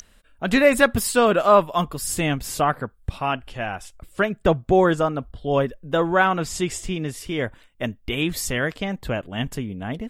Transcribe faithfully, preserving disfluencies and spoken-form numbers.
On today's episode of Uncle Sam's Soccer Podcast, Frank de Boer is unemployed, the round of sixteen is here, and Dave Sarachan to Atlanta United?